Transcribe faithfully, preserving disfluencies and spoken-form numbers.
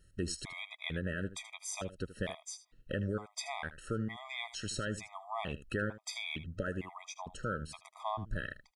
They stood in an attitude of self-defense and were attacked for merely exercising a right guaranteed by the original terms of the compact.